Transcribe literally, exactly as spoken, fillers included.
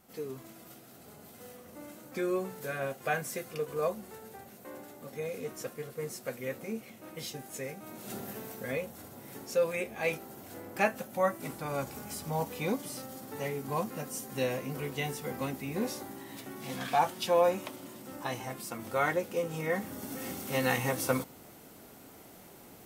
to do the pancit luglog. Okay, it's a Philippine spaghetti, I should say, right? So we I cut the pork into small cubes. There you go. That's the ingredients we're going to use. And a bok choy. I have some garlic in here, and I have some